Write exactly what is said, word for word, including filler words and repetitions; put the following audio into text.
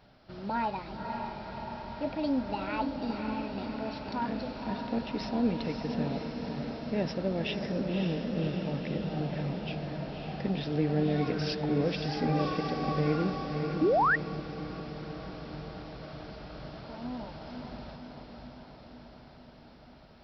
My life. You're putting that in your neighbor's pocket? I thought you saw me take this out. Yes, otherwise she couldn't be in the, in the pocket on the couch. I couldn't just leave her in there to get squished as soon as I picked up the baby.